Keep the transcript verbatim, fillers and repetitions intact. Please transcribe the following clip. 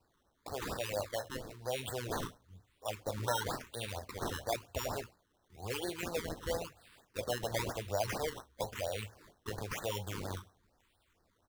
per se, that raises like the most inaccuracy. That doesn't really mean anything. If they're the most aggressive, okay, they can still be